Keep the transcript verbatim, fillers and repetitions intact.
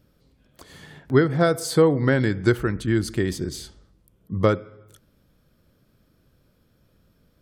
We've had so many different use cases, but